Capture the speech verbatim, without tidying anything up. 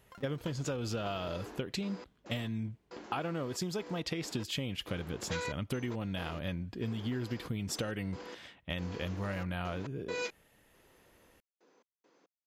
Yeah, I've been playing since I was uh, thirteen, and I don't know, it seems like my taste has changed quite a bit since then. I'm thirty-one now, and in the years between starting and, and where I am now,